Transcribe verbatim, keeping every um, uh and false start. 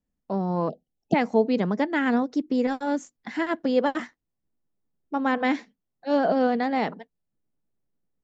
อ๋อแก่โควิดอ่ะมันก็นานแล้วกี่ปีแล้วห้าปีป่ะประมาณไหมเออเออนั่นแหละ